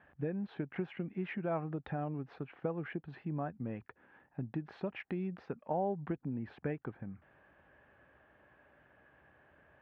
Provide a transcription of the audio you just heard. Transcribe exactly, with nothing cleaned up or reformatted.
Then Sir Tristram issued out of the town with such fellowship as he might make, and did such deeds that all Brittany spake of him.